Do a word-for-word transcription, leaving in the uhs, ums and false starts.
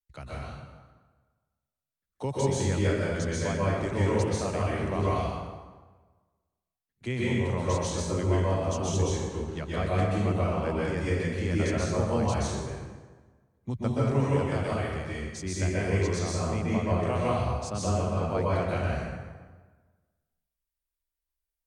Koksin kieltäytymisen vaikutti roolista Rairaa. Game of Thronesista tuli valtavan suosittu ja kaikki mukana olleet tietenkin tiedästä omaisuuden. Mutta kun Ronia tarvittiin, siitä ei olisi saanut niin paljon rahaa, sanotaan vaikka näin.